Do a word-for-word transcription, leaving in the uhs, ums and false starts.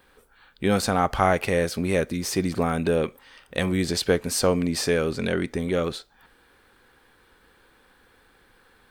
you know what I'm saying, our podcast, and we had these cities lined up, and we was expecting so many sales and everything else.